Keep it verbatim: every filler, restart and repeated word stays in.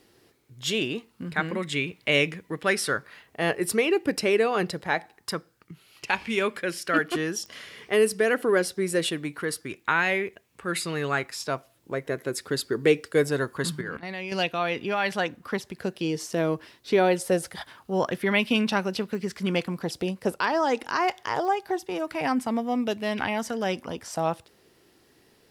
G, mm-hmm. capital G, egg replacer. Uh, it's made of potato and tapa- ta- tapioca starches, and it's better for recipes that should be crispy. I personally like stuff like that that's crispier, baked goods that are crispier. Mm-hmm. I know you like always you always like crispy cookies, so she always says, well, if you're making chocolate chip cookies, can you make them crispy? Because I like I, I like crispy okay on some of them, but then I also like like soft.